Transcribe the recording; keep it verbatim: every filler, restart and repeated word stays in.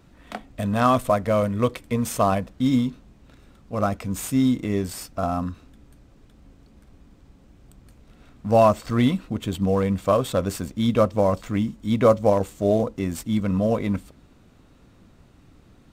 And now if I go and look inside E, what I can see is um, var three, which is more info. So this is E.var three. E.var four is even more info.